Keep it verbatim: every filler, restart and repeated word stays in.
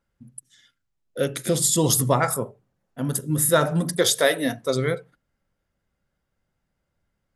eh, com aqueles tijolos de barro. É uma, uma cidade muito castanha, estás a ver?